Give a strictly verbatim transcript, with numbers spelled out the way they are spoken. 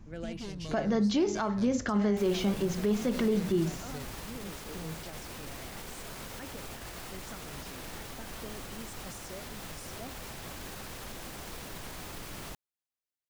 relationship. But the gist of this conversation is basically this.